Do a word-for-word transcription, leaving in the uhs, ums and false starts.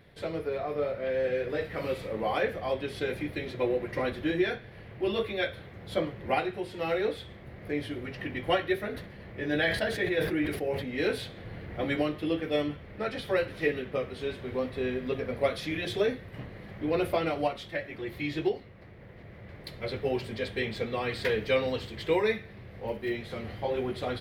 Some of the other uh, latecomers arrive. I'll just say a few things about what we're trying to do here. We're looking at some radical scenarios, things which could be quite different in the next, I say here, three to forty years. And we want to look at them, not just for entertainment purposes, we want to look at them quite seriously. We want to find out what's technically feasible, as opposed to just being some nice uh, journalistic story, or being some Hollywood science